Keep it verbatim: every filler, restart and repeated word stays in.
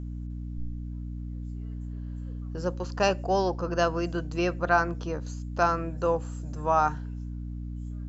запускай колу когда выйдут две пранки в standoff два